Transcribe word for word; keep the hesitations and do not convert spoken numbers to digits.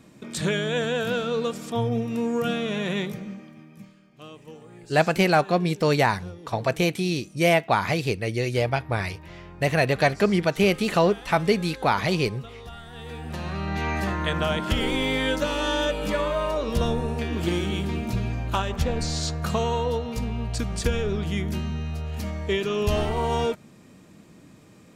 และประเทศเราก็มีตัวอย่างของประเทศที่แย่กว่าให้เห็นเยอะแยะมากมายในขณะเดียวกันก็มีประเทศที่เขาทำได้ดีกว่าให้เห็นAnd I hear that you're lonely. I just called to tell you it'll all